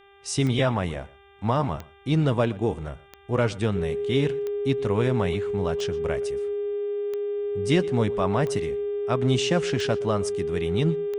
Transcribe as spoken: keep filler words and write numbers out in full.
Семья моя: мама Инна Вальговна, урожденная Кейр, и трое моих младших братьев. Дед мой по матери, обнищавший шотландский дворянин,